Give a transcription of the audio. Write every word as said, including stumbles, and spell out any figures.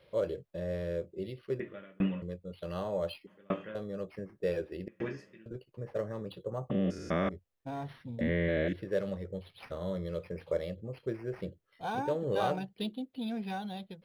Olha, eh, ele foi declarado um monumento nacional, acho que foi lá pra mil novecentos e dez, aí depois esse período que começaram realmente a tomar posse, sabe. Ah, sim. Eh, aí fizeram uma reconstrução em mil novecentos e quarenta, umas coisas assim. Ah, Então já, lá mas tem tempinho já, né, que